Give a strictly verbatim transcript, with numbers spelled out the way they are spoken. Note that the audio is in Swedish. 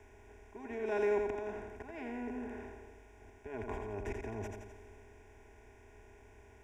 God jul allihopa! Välkomna till Dansen.